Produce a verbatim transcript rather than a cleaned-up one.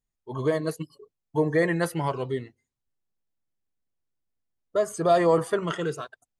وجم جايين الناس جم جايين الناس مهربينه. بس بقى، ايوه الفيلم خلص على